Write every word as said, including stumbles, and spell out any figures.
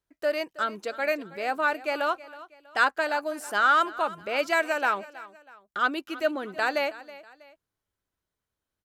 तरेन आमचेकडेन वेव्हार केलो ताका लागून सामको बेजार जालां हांव. आमी कितें म्हणटाले?